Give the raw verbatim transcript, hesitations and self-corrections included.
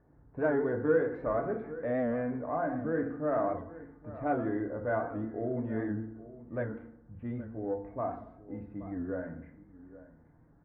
Today we're very excited, and I am very proud to tell you about the all-new Link G four Plus E C U range.